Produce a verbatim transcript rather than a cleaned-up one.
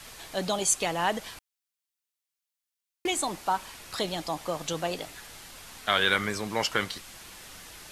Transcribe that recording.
dans l'escalade. Ne plaisante pas, prévient encore Joe Biden. Alors il y a la Maison Blanche quand même qui